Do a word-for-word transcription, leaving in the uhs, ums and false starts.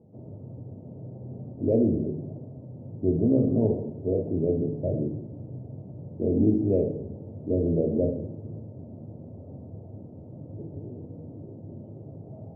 That is it. They do not know where to get the service. They are misled. That is their